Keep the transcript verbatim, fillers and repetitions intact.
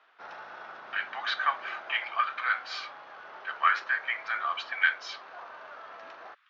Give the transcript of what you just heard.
Ein Boxkampf gegen alle Trends. Der Meister gegen seine Abstinenz.